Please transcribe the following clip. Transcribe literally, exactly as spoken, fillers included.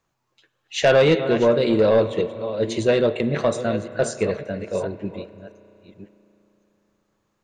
شرایط دوباره ایدئال شد. چیزایی را که می‌خواستم پس گرفتم تا حدودی.